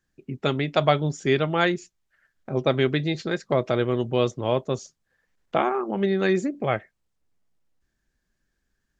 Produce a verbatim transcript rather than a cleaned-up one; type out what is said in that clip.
E também tá bagunceira, mas ela tá bem obediente na escola, tá levando boas notas. Tá uma menina exemplar.